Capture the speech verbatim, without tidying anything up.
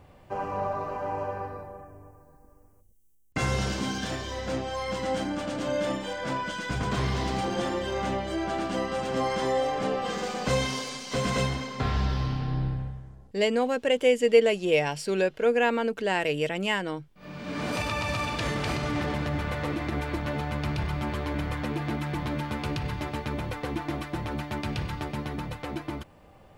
Le nuove pretese della I E A sul programma nucleare iraniano.